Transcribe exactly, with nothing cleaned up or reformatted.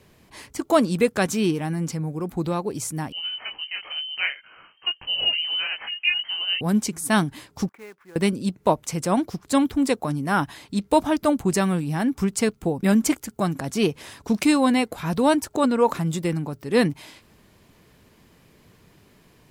특권 이백 가지라는 제목으로 보도하고 있으나 원칙상 국회에 부여된 입법, 재정, 국정통제권이나 입법 활동 보장을 위한 불체포, 면책 특권까지 국회의원의 과도한 특권으로 간주되는 것들은